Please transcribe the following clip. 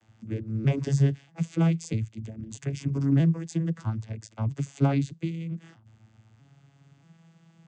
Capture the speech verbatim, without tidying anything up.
We're meant as a, a flight safety demonstration, but remember it's in the context of the flight being